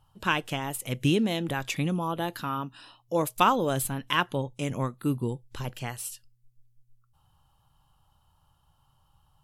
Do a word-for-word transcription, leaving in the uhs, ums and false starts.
podcast at b m m dot trina mall dot com or follow us on Apple and or Google Podcasts.